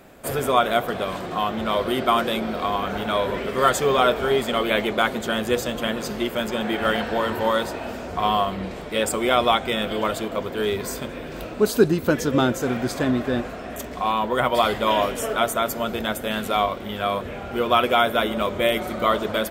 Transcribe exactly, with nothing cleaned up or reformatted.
It takes a lot of effort, though. Um, you know, rebounding. Um, you know, if we're gonna shoot a lot of threes, you know, we gotta get back in transition. Transition defense is gonna be very important for us. Um, yeah, so we gotta lock in if we want to shoot a couple of threes. What's the defensive mindset of this team, you think? Um, we're gonna have a lot of dogs. That's that's one thing that stands out. You know, we have a lot of guys that you know beg to guard the best